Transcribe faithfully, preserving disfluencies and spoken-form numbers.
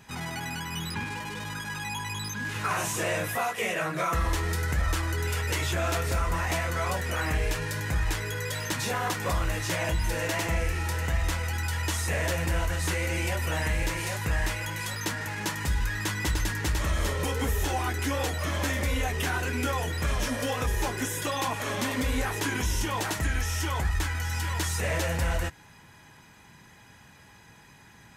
I said, fuck it, I'm gone. These drugs on my aeroplane. Jump on a jet today. Set another city aflame. But before I go, baby, I gotta know, you wanna fuck a star? Meet me after the show. After the show. Set another